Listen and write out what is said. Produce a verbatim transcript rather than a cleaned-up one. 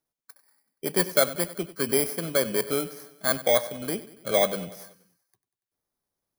It is subject to predation by beetles and possibly rodents.